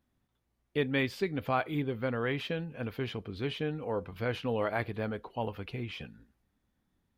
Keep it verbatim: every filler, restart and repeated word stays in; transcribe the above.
It may signify either veneration, an official position, or a professional or academic qualification.